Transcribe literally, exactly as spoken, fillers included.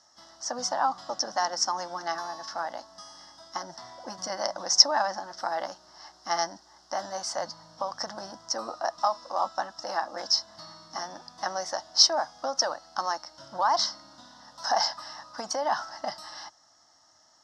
So we said, oh, we'll do that. It's only one hour on a Friday. And we did it. It was two hours on a Friday. And then they said, well, could we do uh, open up the outreach? And Emily said, sure, we'll do it. I'm like, what? But we did open it.